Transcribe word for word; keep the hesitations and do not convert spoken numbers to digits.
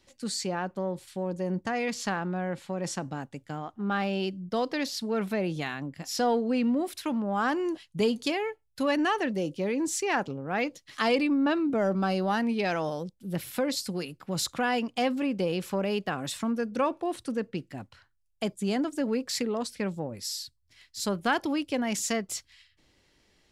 to Seattle for the entire summer for a sabbatical. My daughters were very young. So we moved from one daycare to another daycare in Seattle, right? I remember my one-year-old, the first week, was crying every day for eight hours, from the drop-off to the pickup. At the end of the week, she lost her voice. So that weekend I said,